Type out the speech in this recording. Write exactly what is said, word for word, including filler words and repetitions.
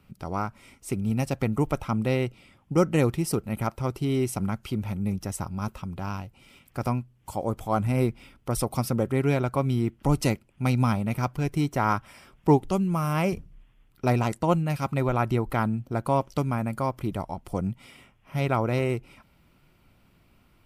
แต่ว่าสิ่งนี้น่าจะเป็นรูปธรรมได้รวดเร็วที่สุดนะครับเท่าที่สำนักพิมพ์แห่งหนึ่งจะสามารถทำได้ก็ต้องขออวยพรให้ประสบความสำเร็จเรื่อยๆแล้วก็มีโปรเจกต์ใหม่ๆนะครับเพื่อที่จะปลูกต้นไม้หลายๆต้นนะครับในเวลาเดียวกันแล้วก็ต้นไม้นั้นก็ผลิดอกออกผลให้เราได้